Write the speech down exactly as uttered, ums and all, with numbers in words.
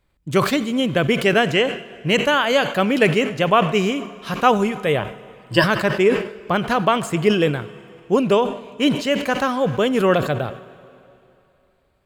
ᱡᱚᱠᱷᱮᱡ ᱤᱧᱤᱧ ᱫᱟᱹᱵᱤ ᱠᱮᱫᱟ ᱡᱮ ᱱᱮᱛᱟ ᱟᱭᱟᱜ ᱠᱟᱹᱢᱤ ᱞᱟᱹᱜᱤᱫ ᱡᱚᱵᱟᱵᱽᱫᱤᱦᱤ ᱦᱟᱛᱟᱣ ᱦᱩᱭᱩᱜ ᱛᱟᱭᱟ, ᱡᱟᱦᱟᱸ ᱠᱷᱟᱹᱛᱤᱨ ᱯᱟᱱᱛᱷᱟ ᱵᱟᱝ ᱥᱤᱜᱤᱞ ᱞᱮᱱᱟ, ᱩᱱᱫᱚ ᱤᱧ ᱪᱮᱫ ᱠᱟᱛᱷᱟ ᱦᱚᱸ ᱵᱟᱹᱧ ᱨᱚᱲ ᱟᱠᱟᱫᱟ ᱾